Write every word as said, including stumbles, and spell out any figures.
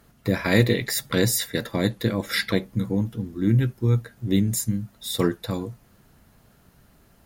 Der Heide-Express fährt heute auf Strecken rund um Lüneburg, Winsen, Soltau.